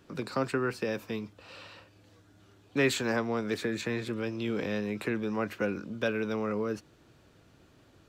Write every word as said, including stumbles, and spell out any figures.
the controversy, I think they shouldn't have one. They should have changed the venue, and it could have been much better, better than what it was.